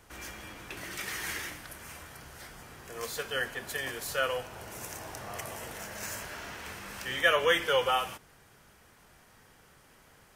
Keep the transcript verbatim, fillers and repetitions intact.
And it'll sit there and continue to settle. Uh, you got to wait though about